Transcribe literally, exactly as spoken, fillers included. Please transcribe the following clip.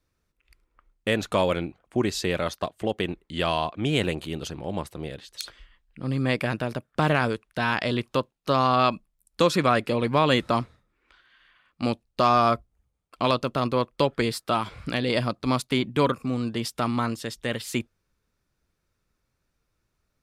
ensi kauden Fudis-siirrosta flopin ja mielenkiintoisemman omasta mielestäsi? No niin, meikään täältä päräyttää. Eli totta, tosi vaikea oli valita, mutta aloitetaan tuolta topista. Eli ehdottomasti Dortmundista Manchester City.